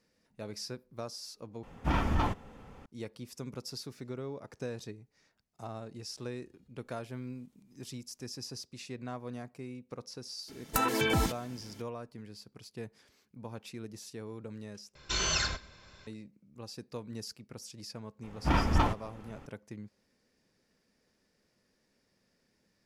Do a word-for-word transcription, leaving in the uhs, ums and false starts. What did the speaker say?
Já bych se vás obou... Jaký v tom procesu figurují aktéři a jestli dokážem říct, jestli se spíš jedná o nějaký proces, který je spontánní z dola, tím, že se prostě bohatší lidi stěhují do měst. I vlastně to městský prostředí samotný vlastně se stává hodně atraktivní.